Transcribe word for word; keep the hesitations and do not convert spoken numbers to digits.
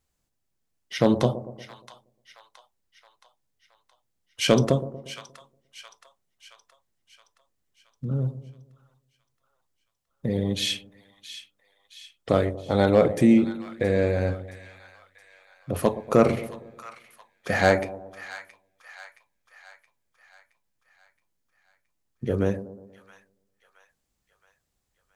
شنطة. شنطة. مم. ماشي. طيب أنا دلوقتي آه بفكر في حاجة. جماد.